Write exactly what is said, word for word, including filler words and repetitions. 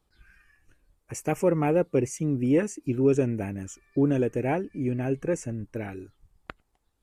Està formada per cinc vies i dues andanes, una lateral i una altra central.